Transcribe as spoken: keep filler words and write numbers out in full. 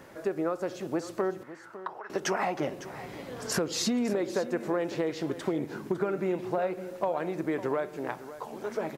You know, so she whispered, go to the dragon. So she makes that differentiation between who's going to be in play. Oh, I need to be a director now. Go to the dragon.